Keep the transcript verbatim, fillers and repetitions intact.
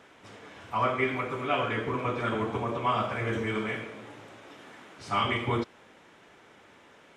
அவர் மீது மட்டுமில்லை, அவருடைய குடும்பத்தினர் ஒட்டுமொத்தமாக அத்தனை பேர் மீதுமே சாமி கோச்